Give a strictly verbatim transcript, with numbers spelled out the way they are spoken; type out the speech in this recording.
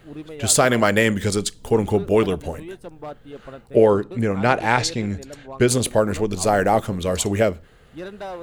just signing my name because it's quote-unquote boilerplate. Or, you know, not asking business partners what the desired outcomes are. So we have